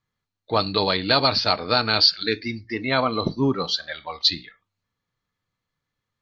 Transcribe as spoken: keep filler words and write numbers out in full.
Cuando bailaba sardanas le tintineaban los duros en el bolsillo.